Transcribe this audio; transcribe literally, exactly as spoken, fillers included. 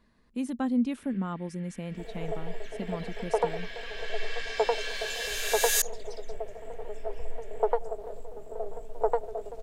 "These are but indifferent marbles in this antechamber," said Monte Cristo.